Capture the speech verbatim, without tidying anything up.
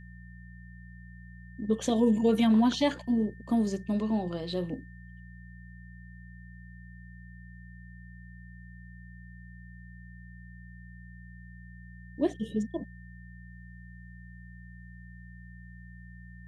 Donc ça vous revient moins cher quand vous, quand vous êtes nombreux en vrai, j'avoue. Ouais, c'est faisable.